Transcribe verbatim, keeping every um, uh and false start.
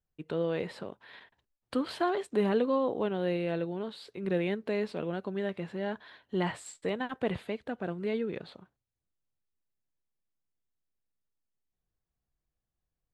y todo eso. ¿Tú sabes de algo, bueno, de algunos ingredientes o alguna comida que sea la cena perfecta para un día lluvioso?